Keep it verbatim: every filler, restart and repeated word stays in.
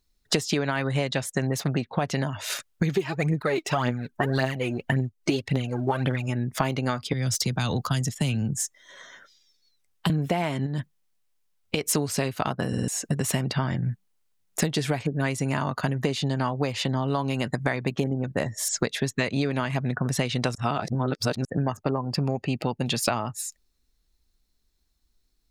just you and I were here, Justin, this would be quite enough. We'd be having a great time and learning and deepening and wondering and finding our curiosity about all kinds of things. And then it's also for others at the same time. So just recognizing our kind of vision and our wish and our longing at the very beginning of this, which was that you and I having a conversation doesn't hurt. And all of a sudden it must belong to more people than just us.